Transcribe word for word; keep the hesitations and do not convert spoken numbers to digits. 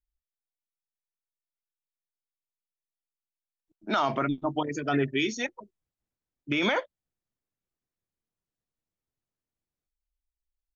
No, pero no puede ser tan difícil. Dime.